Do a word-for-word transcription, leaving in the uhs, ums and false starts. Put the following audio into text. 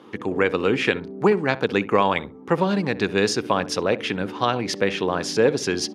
revolution, we're rapidly growing, providing a diversified selection of highly specialised services